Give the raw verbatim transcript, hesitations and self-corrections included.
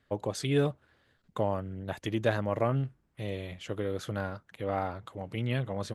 o cocido con las tiritas de morrón. Eh, yo creo que es una que va como piña, como si